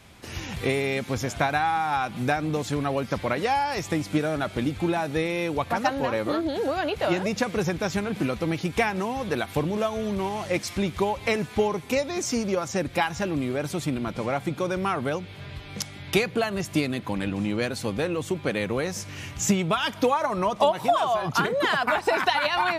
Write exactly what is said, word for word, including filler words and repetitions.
Eh, pues estará dándose una vuelta por allá. Está inspirado en la película de Wakanda, Wakanda. Forever. Uh-huh, muy bonito. Y en ¿eh? dicha presentación el piloto mexicano de la Fórmula uno explicó el por qué decidió acercarse al universo cinematográfico de Marvel, qué planes tiene con el universo de los superhéroes, si va a actuar o no. ¿Te Ojo, imaginas al chico? Anda, pues estaría muy